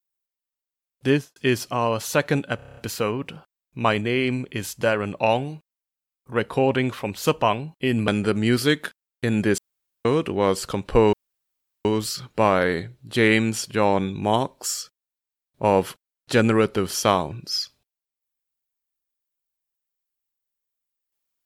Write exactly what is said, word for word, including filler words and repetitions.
This is our second episode. My name is Darren Ong, recording from Sepang in Malaysia. The music in this episode was composed by James John Marks of Generative Sounds.